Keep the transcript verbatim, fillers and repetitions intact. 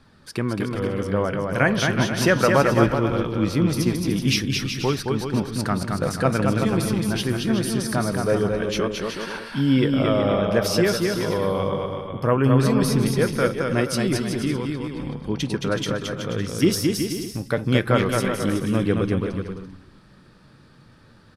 С кем мы разговариваем? Раньше, раньше все обрабатывают уязвимости и ищут, ищут поиском, ну, сканером, да, сканером уязвимости, нашли уязвимости, сканер дает отчет. И э, для всех э, управление уязвимостями — это найти их и вот, получить этот отчет. Здесь, ну, как мне кажется, и многие об этом говорят,